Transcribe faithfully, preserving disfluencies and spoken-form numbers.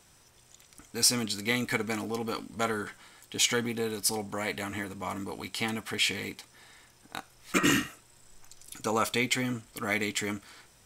This image, the gain could have been a little bit better distributed. It's a little bright down here at the bottom, but we can appreciate uh, the left atrium, the right atrium.